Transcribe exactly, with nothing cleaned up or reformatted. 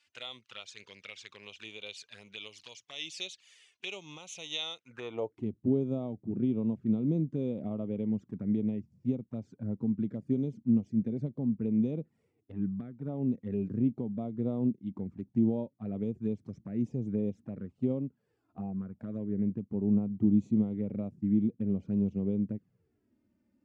Trump tras encontrarse con los líderes de los dos países, pero más allá de lo que pueda ocurrir o no finalmente, ahora veremos que también hay ciertas uh, complicaciones, nos interesa comprender el background, el rico background y conflictivo a la vez de estos países, de esta región, uh, marcada obviamente por una durísima guerra civil en los años noventa.